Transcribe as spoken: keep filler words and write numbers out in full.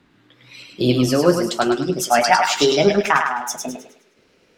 Ebenso sind Tondi bis heute auf Stelen und Grabmalen zu finden.